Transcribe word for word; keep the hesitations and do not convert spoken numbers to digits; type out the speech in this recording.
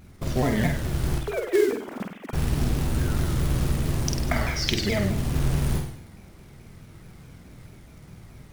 California. Ah, excuse me.